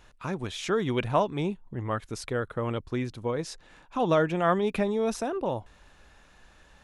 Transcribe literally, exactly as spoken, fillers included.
"I was sure you would help me," remarked the Scarecrow in a pleased voice. "How large an army can you assemble?"